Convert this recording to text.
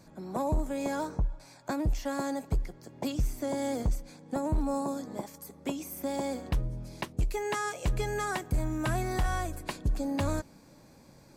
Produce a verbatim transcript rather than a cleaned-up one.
I'm over y'all. I'm trying to pick up the pieces. No more left to be said. You cannot, you cannot dim my light. You cannot